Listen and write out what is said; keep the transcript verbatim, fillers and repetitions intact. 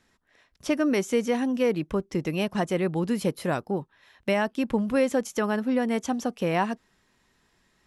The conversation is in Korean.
최근 메시지 한계 리포트 등의 과제를 모두 제출하고 매학기 본부에서 지정한 훈련에 참석해야 학